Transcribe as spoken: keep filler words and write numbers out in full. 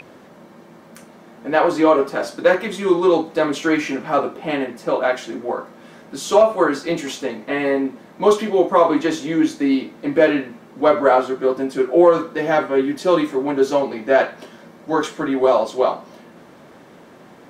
And that was the auto test. But that gives you a little demonstration of how the pan and tilt actually work. The software is interesting, and most people will probably just use the embedded web browser built into it, or they have a utility for Windows only that works pretty well as well.